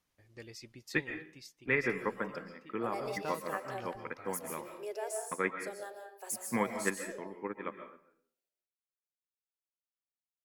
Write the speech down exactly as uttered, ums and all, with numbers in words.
Leebem ropendamine kõlab juba pärast operatsioonilauda, aga ikkagi, mismoodi selliseid olukordi lahendada?